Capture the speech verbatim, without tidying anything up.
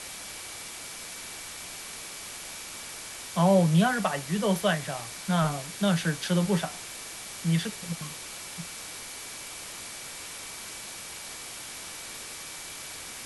哦，你要是把鱼都算上，那那是吃的不少。你是